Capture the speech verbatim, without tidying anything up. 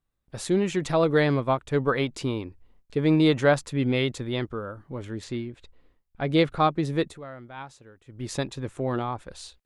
As soon as your telegram of October eighteenth, giving the address to be made to the Emperor, was received, I gave copies of it to our ambassador to be sent to the Foreign Office.